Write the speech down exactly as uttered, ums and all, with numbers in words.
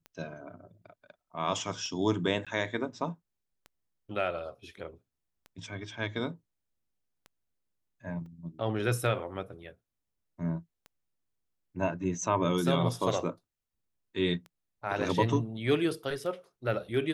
عشر شهور باين حاجة كده صح؟ لا لا مفيش الكلام ده. مفيش حاجة مفيش حاجة كده؟ أم... او مش ده السبب عامه يعني. مم. لا دي صعبة أوي دي، السبب معرفهاش. مسخره. لا إيه؟ اتلخبطوا؟ علشان يوليوس قيصر لا لا يوليوس